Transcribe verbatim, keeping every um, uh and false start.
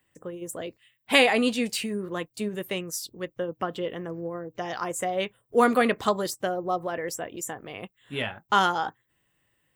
basically is like, hey, I need you to like do the things with the budget and the war that I say, or I'm going to publish the love letters that you sent me. Yeah. Uh,